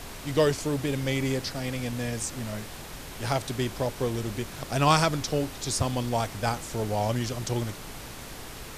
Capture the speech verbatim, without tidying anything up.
you go through a bit of media training and there's, you know, you have to be proper a little bit. And I haven't talked to someone like that for a while. I'm usually, I'm talking to